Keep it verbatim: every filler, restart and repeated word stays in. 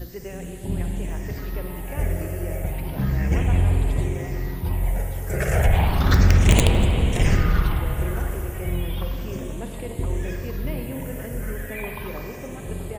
زاد يقوم يعطيها سيرتيفيكا ميديكال اللي هي وضعها إذا كان توفير مسكن أو توفير ما يمكن أن يتوفر وصلنا